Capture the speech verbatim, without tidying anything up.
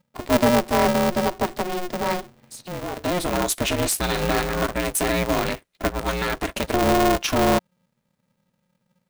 Oppure dopo è venuto l'appartamento, dai. Sì, guarda, io sono uno specialista nel- nell'organizzare i voli, proprio con parcheggio